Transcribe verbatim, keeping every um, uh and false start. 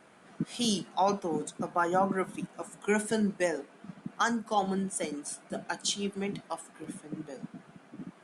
He authored a biography of Griffin Bell, "Uncommon Sense: The Achievement of Griffin Bell".